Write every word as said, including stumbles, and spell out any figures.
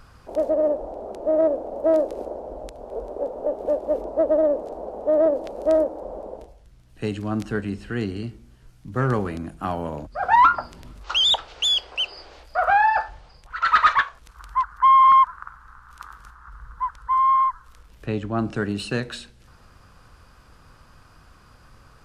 Page one thirty-three, burrowing owl. Page one thirty-six,